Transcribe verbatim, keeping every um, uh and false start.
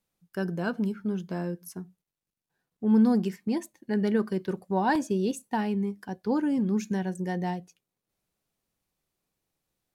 когда в них нуждаются. У многих мест на далекой Турквуазе есть тайны, которые нужно разгадать.